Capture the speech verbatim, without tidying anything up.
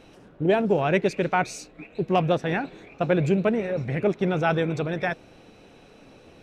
बिहानको हरेक spare parts उपलब्ध छ यहाँ। तपाईले जुन पनि भेहिकल किन्न जाँदै हुनुहुन्छ भने त्यहाँ